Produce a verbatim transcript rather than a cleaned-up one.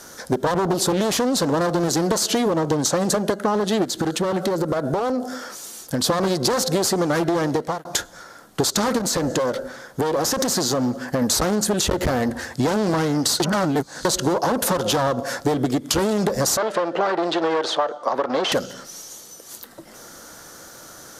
The probable solutions, and one of them is industry, one of them is science and technology with spirituality as the backbone. And Swamiji just gives him an idea and they part to start and center where asceticism and science will shake hand. Young minds just go out for a job. They'll be trained as self-employed engineers for our nation.